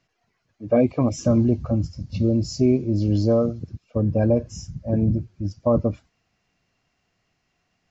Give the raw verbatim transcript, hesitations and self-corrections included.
Wycombe Assembly constituency is reserved for Dalits and is part of